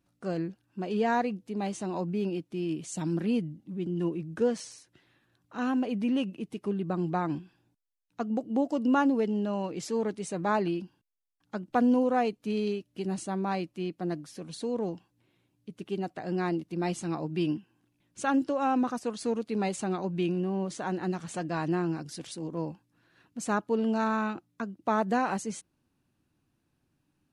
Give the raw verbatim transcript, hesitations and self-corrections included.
Kel, maiyarig ti maysang ubing iti samrid wenno igges. Ah, maidilig iti kulibangbang. Agbukbukod man wenno isuro ti sabali, agpanuray ti kinasamay ti panagsursuro, iti kinataengan iti maysa nga ubing. Saan to ah, makasursuro ti maysa nga ubing no saan ang nakasagana nga agsursuro? Masapul nga agpada as